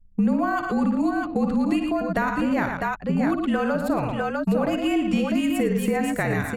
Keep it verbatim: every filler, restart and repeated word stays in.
ᱱᱚᱣᱟ ᱩᱨᱜᱩᱢ ᱩᱫᱦᱩᱫᱤ ᱠᱚ ᱫᱟᱜ ᱨᱮᱭᱟᱜ ᱜᱩᱴ ᱞᱚᱞᱚᱥᱚᱝ ᱢᱚᱬᱮᱜᱮᱞ ᱰᱤᱜᱽᱨᱤ ᱥᱮᱞᱥᱤᱭᱟᱥ ᱠᱟᱱᱟ ᱾